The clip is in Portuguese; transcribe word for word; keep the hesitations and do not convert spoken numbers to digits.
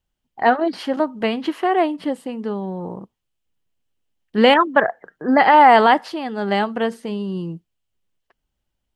É um estilo bem diferente, assim, do. Lembra. le- É, latino, lembra, assim.